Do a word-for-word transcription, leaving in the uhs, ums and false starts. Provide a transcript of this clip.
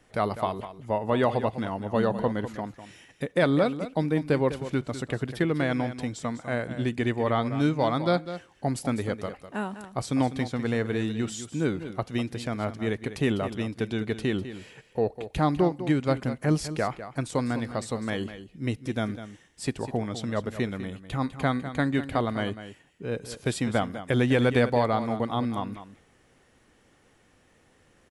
i alla fall vad, vad jag har varit med om och vad jag kommer ifrån. Eller om det inte är vårt förflutna så kanske det till och med är någonting som är, ligger i våra nuvarande omständigheter. Ja. Alltså någonting som vi lever i just nu. Att vi inte känner att vi räcker till, att vi inte duger till. Och kan då Gud verkligen älska en sån människa som mig mitt i den situationen som jag befinner mig i? Kan, kan, kan Gud kalla mig för sin vän? Eller gäller det bara någon annan?